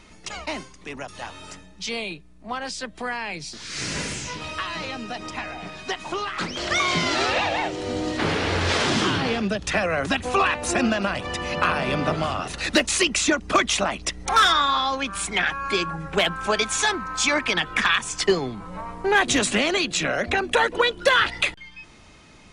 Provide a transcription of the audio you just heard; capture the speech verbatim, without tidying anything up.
can't be rubbed out. Gee, what a surprise. I am the terror that flaps. I am the terror that flaps in the night. I am the moth that seeks your perchlight. Oh, it's not Big Webfoot. It's some jerk in a costume. Not just any jerk. I'm Darkwing Duck.